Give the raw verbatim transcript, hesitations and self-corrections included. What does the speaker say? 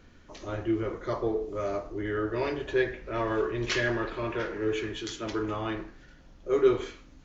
I do have a couple. Uh, we are going to take our in-camera contract negotiations number nine out of